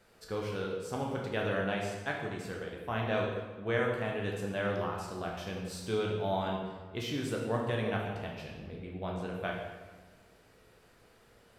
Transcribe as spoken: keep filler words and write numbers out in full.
Scotia, someone put together a nice equity survey to find out where candidates in their last election stood on issues that weren't getting enough attention, maybe ones that affect